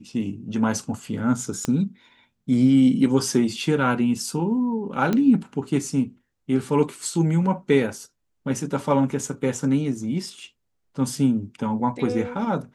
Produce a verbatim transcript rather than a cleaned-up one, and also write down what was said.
de, de mais confiança, assim, e, e vocês tirarem isso a limpo, porque assim, ele falou que sumiu uma peça, mas você está falando que essa peça nem existe, então assim, tem alguma coisa Sim. errada.